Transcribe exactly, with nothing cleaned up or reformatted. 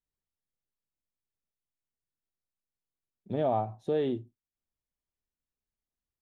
没有啊，所以